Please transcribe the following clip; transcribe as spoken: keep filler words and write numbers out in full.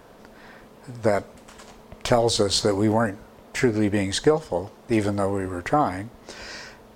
that tells us that we weren't truly being skillful, even though we were trying.